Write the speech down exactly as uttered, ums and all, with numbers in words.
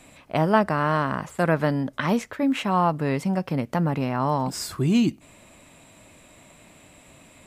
엘라가 sort of an ice cream shop을 생각해냈단 말이에요. Sweet.